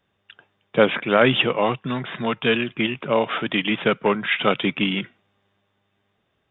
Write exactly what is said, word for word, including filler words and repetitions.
Das gleiche Ordnungsmodell gilt auch für die Lissabon-Strategie.